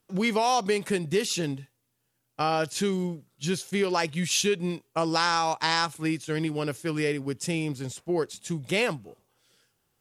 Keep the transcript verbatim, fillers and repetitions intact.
we've all been conditioned uh, to just feel like you shouldn't allow athletes or anyone affiliated with teams and sports to gamble.